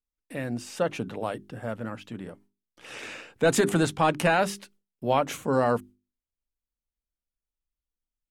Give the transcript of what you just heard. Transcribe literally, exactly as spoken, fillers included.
and such a delight to have in our studio. That's it for this podcast. Watch for our